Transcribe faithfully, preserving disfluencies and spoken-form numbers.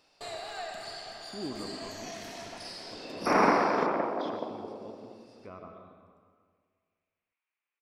Służę komu. Zgara.